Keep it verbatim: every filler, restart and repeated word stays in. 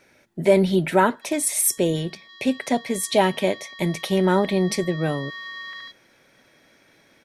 Then he dropped his spade, picked up his jacket, and came out into the road.